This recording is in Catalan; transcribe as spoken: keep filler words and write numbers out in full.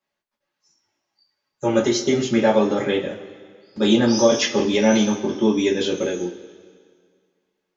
Al mateix temps mirava al darrere, veient amb goig que el vianant inoportú havia desaparegut.